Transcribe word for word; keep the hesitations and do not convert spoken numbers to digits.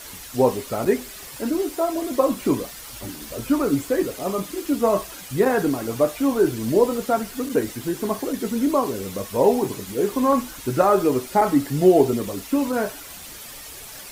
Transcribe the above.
was a tzaddik, and there was someone about tshuva. And about tshuva, we say that Rambam teaches us, yeah, the mind of about tshuva is more than a tzaddik, but basically it's a machlokes in Gemara. But Bo, with Rabbi Yochanan, the dark of a tzaddik more than about tshuva.